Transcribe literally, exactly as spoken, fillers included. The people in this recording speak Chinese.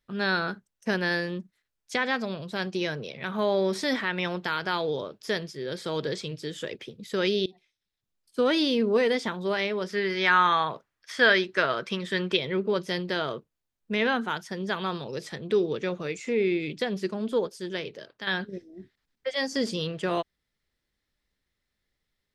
那可能加加总总算第二年，然后是还没有达到我正职的时候的薪资水平，所以，所以我也在想说，诶，我是不是要设一个停损点？如果真的没办法成长到某个程度，我就回去正职工作之类的。但这件事情就